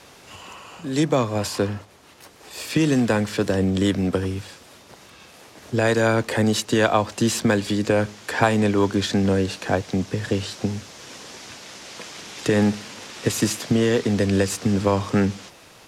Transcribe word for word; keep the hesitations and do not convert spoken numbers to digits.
Lieber Russell, vielen Dank für deinen lieben Brief. Leider kann ich dir auch diesmal wieder keine logischen Neuigkeiten berichten. Denn es ist mir in den letzten Wochen